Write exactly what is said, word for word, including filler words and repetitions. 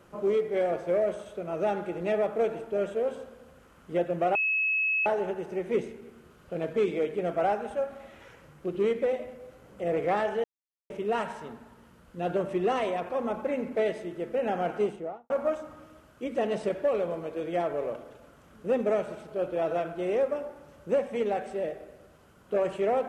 που είπε ο Θεός στον Αδάμ και την Εύα πρώτης πτώσεως για τον παράδεισο της τρυφής, τον επίγειο εκείνο παράδεισο, που του είπε εργάζεσαι φυλάσιν, να τον φυλάει ακόμα πριν πέσει και πριν αμαρτήσει ο άνθρωπος. Ήταν σε πόλεμο με τον διάβολο, δεν πρόσεξε τότε ο Αδάμ και η Εύα, δεν φύλαξε το χειρότερο